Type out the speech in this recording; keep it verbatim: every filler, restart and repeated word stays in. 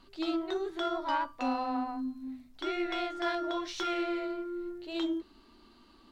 qui ne nous aura pas. Tu es un gros chien qui